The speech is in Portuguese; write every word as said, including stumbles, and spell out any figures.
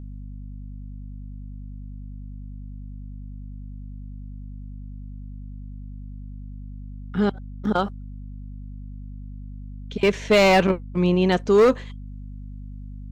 Aham. Que ferro, menina, tu